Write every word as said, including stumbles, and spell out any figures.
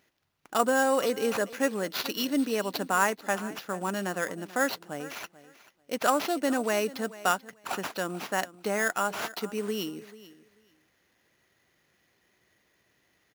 Although it is a privilege to even be able to buy presents for one another in the first place, it's also been a way to buck systems that dare us to believe